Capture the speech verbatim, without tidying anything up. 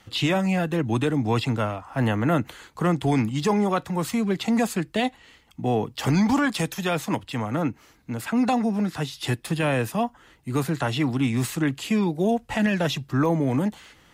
지향해야 될 모델은 무엇인가 하냐면은 그런 돈, 이적료 같은 거 수입을 챙겼을 때 뭐 전부를 재투자할 수는 없지만은 상당 부분을 다시 재투자해서 이것을 다시 우리 유스를 키우고 팬을 다시 불러 모으는